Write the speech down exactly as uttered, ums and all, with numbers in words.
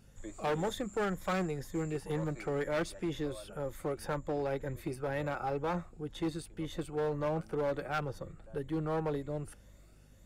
Our most important findings during this inventory are species, uh, for example, like Amphisbaena alba, which is a species well known throughout the Amazon, that you normally don't